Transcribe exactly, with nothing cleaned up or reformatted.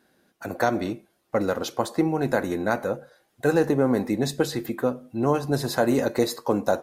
En canvi, per la resposta immunitària innata, relativament inespecífica, no és necessari aquest contacte.